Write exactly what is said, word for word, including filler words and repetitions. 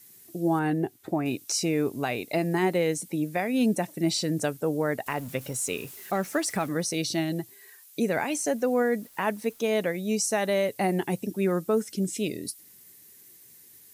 one point two light, and that is the varying definitions of the word advocacy. Our first conversation, either I said the word advocate or you said it, and I think we were both confused.